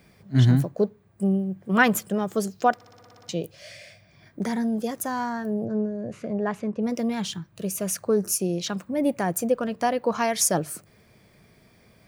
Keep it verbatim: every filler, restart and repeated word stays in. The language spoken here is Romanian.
Uh-huh. Și am făcut, mindset-ul meu a fost foarte... Și, dar în viața, în, la sentimente nu e așa. Trebuie să asculți și am făcut meditații de conectare cu higher self.